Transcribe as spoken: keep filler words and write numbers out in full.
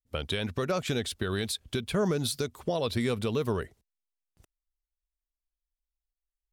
and production experience determines the quality of delivery.